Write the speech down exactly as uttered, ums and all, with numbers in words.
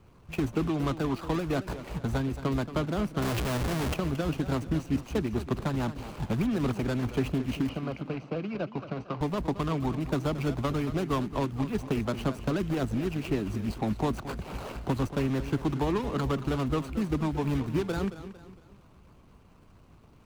Zdobył Mateusz Cholewiak za niespełna kwadrans na naszej antenie. Ciąg dalszy transmisji z przebiegu spotkania. W innym rozegranym wcześniej dzisiejszym meczu tej serii Raków Częstochowa pokonał Górnika Zabrze dwa do jednego. O dwudziestej warszawska Legia zmierzy się z Wisłą Płock. Pozostajemy przy futbolu. Robert Lewandowski zdobył bowiem dwie bramki